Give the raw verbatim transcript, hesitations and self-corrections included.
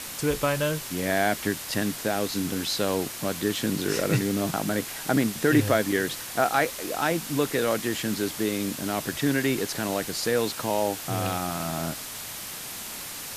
to it by now? Yeah, after ten thousand or so auditions, or I don't even know how many. I mean, thirty-five yeah. years. Uh, I I look at auditions as being an opportunity. It's kind of like a sales call. Yeah. Uh,